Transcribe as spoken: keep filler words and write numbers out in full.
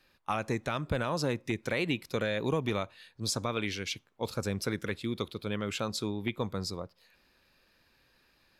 Ale tej Tampe naozaj tie trady, ktoré urobila, sme sa bavili, že však odchádza im celý tretí útok, toto nemajú šancu vykompenzovať.